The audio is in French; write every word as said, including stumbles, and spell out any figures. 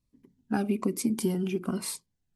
La vie quotidienne, je pense.